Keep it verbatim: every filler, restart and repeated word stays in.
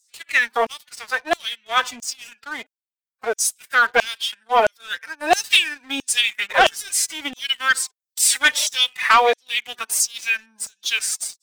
you're getting thrown off because I was like, no, I'm watching season three. It's the third batch and whatever. And nothing means anything. Ever since Steven Universe switched up how it labeled its seasons, and just